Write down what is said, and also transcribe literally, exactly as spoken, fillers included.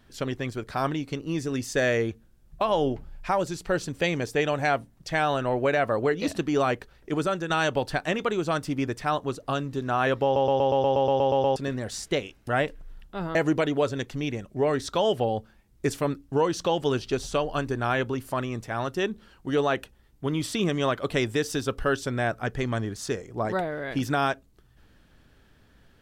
so many things with comedy. You can easily say, oh, how is this person famous? They don't have talent or whatever. Where it used yeah. to be like, it was undeniable. Ta- anybody who was on T V, the talent was undeniable and in their state, right? Uh-huh. Everybody wasn't a comedian. Rory Scovel is from, Rory Scovel is just so undeniably funny and talented where you're like, when you see him, you're like, okay, this is a person that I pay money to see. Like, right, right. he's not,